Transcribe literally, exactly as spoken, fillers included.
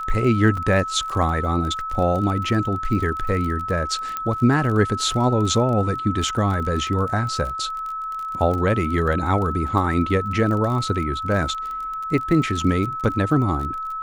"Pay your debts," cried honest Paul. "My gentle Peter, pay your debts. What matter if it swallows all that you describe as your assets? Already you're an hour behind, yet generosity is best. It pinches me, but never mind.